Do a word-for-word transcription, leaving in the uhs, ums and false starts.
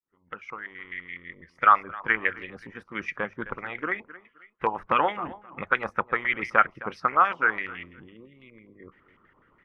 большой странный трейлер для несуществующей компьютерной игры, то во втором наконец-то появились арки персонажей, и